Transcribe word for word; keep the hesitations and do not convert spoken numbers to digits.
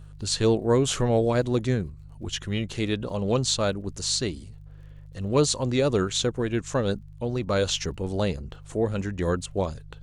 This hill rose from a wide lagoon, which communicated on one side with the sea, and was on the other separated from it only by a strip of land, four hundred yards wide.